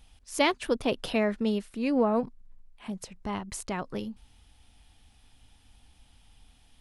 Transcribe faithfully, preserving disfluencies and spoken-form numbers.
Sanch will take care of me if you won't, answered Babs stoutly.